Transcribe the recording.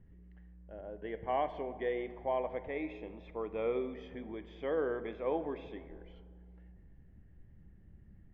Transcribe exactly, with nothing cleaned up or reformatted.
Uh, the apostle gave qualifications for those who would serve as overseers.